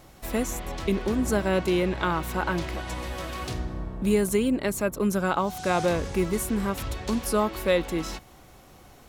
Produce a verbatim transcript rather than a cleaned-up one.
fest in unserer D N A verankert. Wir sehen es als unsere Aufgabe, gewissenhaft und sorgfältig